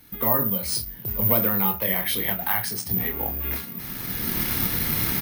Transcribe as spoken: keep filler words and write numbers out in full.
regardless of whether or not they actually have access to Naval.